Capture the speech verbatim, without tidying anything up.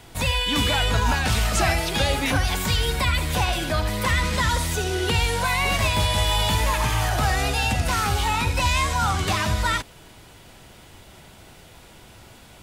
You got the magic touch, baby.